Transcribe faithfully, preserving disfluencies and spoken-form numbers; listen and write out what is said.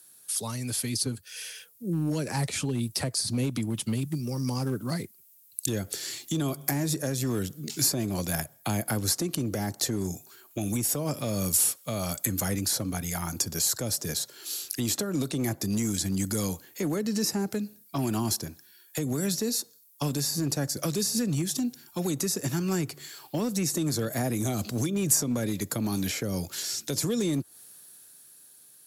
fly in the face of what actually Texas may be, which may be more moderate right. Yeah. You know, as as you were saying all that, I, I was thinking back to when we thought of uh, inviting somebody on to discuss this, and you start looking at the news and you go, hey, where did this happen? Oh, in Austin. Hey, where's this? Oh, this is in Texas. Oh, this is in Houston? Oh, wait, this... And I'm like, all of these things are adding up. We need somebody to come on the show that's really in